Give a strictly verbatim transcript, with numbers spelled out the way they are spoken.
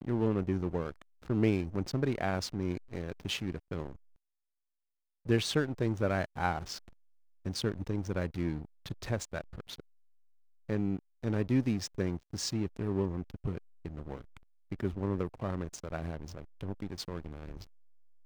you're willing to do the work. For me, when somebody asks me uh, to shoot a film, there's certain things that I ask and certain things that I do to test that person. And and I do these things to see if they're willing to put in the work. Because one of the requirements that I have is like, don't be disorganized.